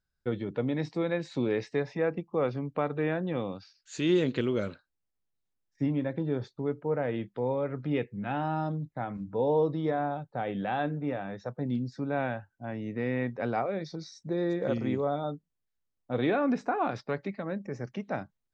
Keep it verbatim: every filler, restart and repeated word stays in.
Pero yo también estuve en el sudeste asiático hace un par de años. Sí, ¿en qué lugar? Sí, mira que yo estuve por ahí por Vietnam, Camboya, Tailandia, esa península ahí de al lado de eso es de Sí. arriba, arriba donde estabas, prácticamente, cerquita.